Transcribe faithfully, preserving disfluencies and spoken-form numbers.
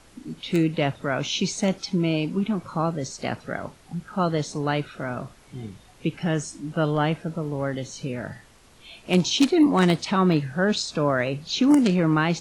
to death row, she said to me, we don't call this death row. We call this life row mm. because the life of the Lord is here. And she didn't want to tell me her story. She wanted to hear my